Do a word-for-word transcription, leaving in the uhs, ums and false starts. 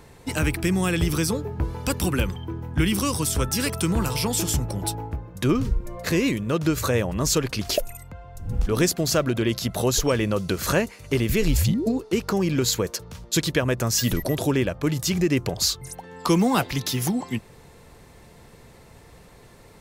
Avec paiement à la livraison? Pas de problème. Le livreur reçoit directement l'argent sur son compte. deux. Créer une note de frais en un seul clic. Le responsable de l'équipe reçoit les notes de frais et les vérifie où et quand il le souhaite, ce qui permet ainsi de contrôler la politique des dépenses. Comment appliquez-vous une